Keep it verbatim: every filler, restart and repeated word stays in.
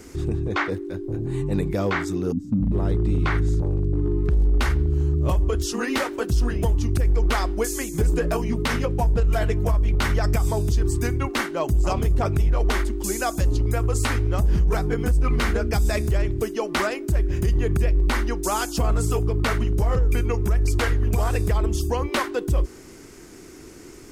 And it goes a little like this. Up a tree, up a tree, won't you take a ride with me? Mister L U V up off the Atlantic Y B B. I got more chips than Doritos. I'm incognito, way too clean, I bet you never seen her. Rapping misdemeanor, got that game for your brain tape in your deck when you ride, trying to soak up every word in the Rex, baby. Rewind and got him sprung up the tongue.